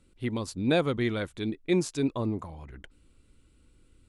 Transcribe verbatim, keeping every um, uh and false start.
He must never be left an instant unguarded.